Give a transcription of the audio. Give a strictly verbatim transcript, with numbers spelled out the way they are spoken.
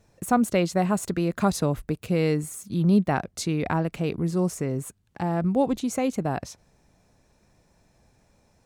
at some stage there has to be a cut-off because you need that to allocate resources. Um, what would you say to that?